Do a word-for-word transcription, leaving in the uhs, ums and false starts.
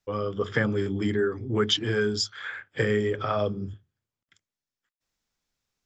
of a family leader, which is a um,